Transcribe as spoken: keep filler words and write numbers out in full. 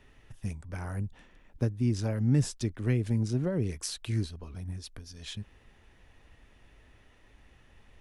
think, Baron, that these are mystic ravings very excusable in his position.